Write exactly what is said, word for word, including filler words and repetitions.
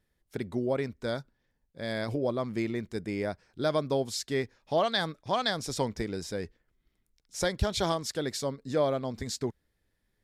För det går inte. Eh, Haaland vill inte det. Lewandowski, har han, en, har han en säsong till i sig? Sen kanske han ska liksom göra någonting stort.